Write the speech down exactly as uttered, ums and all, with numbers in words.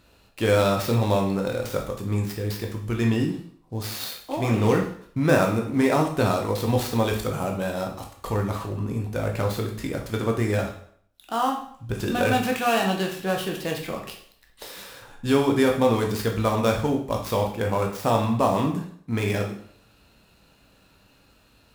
Och eh, sen har man eh, sett att det minskar risken för bulimi hos kvinnor. Oj. Men med allt det här då, så måste man lyfta det här med att korrelation inte är kausalitet. Vet du vad det ja. betyder? Men, men förklara gärna du, för du har tjusigare språk. Jo, det är att man då inte ska blanda ihop att saker har ett samband med